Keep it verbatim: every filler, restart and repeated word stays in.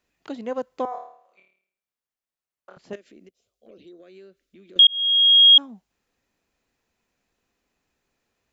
because you never talk yourself in all haywire you yourself now.